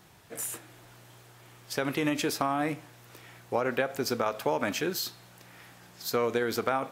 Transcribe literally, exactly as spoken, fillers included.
seventeen inches high. Water depth is about twelve inches. So there's about